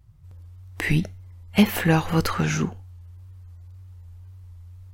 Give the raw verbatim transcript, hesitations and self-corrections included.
puis effleure votre joue.